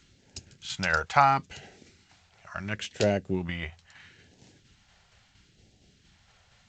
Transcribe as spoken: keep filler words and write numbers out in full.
snare top. Our next track will be